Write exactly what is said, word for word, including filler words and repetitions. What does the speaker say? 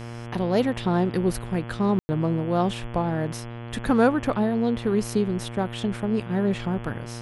At a later time, it was quite common among the Welsh bards to come over to Ireland to receive instruction from the Irish harpers.